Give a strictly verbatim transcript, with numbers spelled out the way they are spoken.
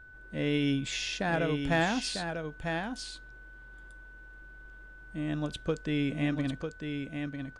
a shadow a pass. Shadow pass. And let's put the ambient. Let's put the ambient.